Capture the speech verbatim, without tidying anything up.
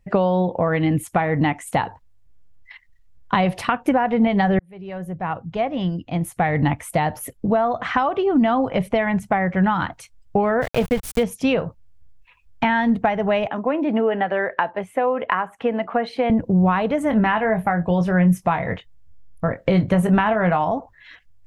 goal or an inspired next step. I've talked about it in other videos about getting inspired next steps. Well, how do you know if they're inspired or not, or if it's just you? And by the way, I'm going to do another episode asking the question, why does it matter if our goals are inspired? Or it doesn't matter at all?